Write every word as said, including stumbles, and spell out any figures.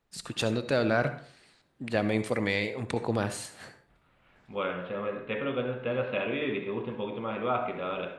Escuchándote hablar, ya me informé un poco más. Bueno, che, te espero que te haya servido y que te guste un poquito más el básquet ahora.